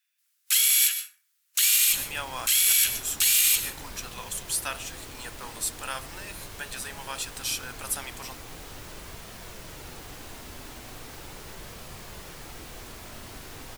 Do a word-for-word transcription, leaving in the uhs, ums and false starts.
miała świadczyć usługi opiekuńcze dla osób starszych i niepełnosprawnych. Będzie zajmowała się też pracami porządkowymi.